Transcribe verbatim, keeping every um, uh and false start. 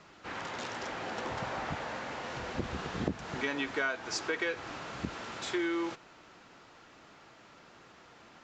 Again, you've got the spigot, two